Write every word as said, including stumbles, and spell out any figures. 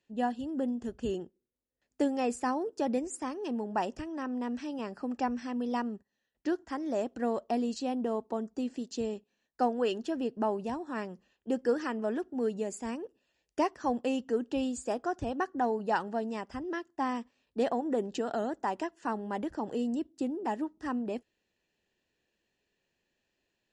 do Hiến binh thực hiện. Từ ngày sáu cho đến sáng ngày bảy tháng năm năm hai nghìn không trăm hai mươi lăm, trước thánh lễ Pro Eligendo Pontifice, cầu nguyện cho việc bầu giáo hoàng, được cử hành vào lúc mười giờ sáng. Các hồng y cử tri sẽ có thể bắt đầu dọn vào nhà thánh Marta để ổn định chỗ ở tại các phòng mà Đức Hồng Y Nhiếp Chính đã rút thăm để